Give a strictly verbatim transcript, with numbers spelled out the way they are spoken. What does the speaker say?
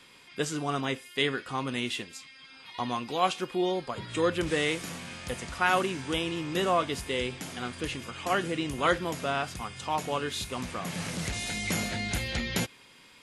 This is one of my favorite combinations. I'm on Gloucester Pool by Georgian Bay. It's a cloudy, rainy, mid-August day, and I'm fishing for hard-hitting largemouth bass on topwater scum trout.